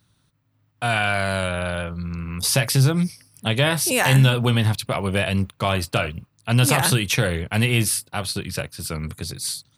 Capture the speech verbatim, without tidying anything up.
um, sexism, I guess, yeah. in that women have to put up with it and guys don't. And that's yeah. absolutely true. And it is absolutely sexism because it's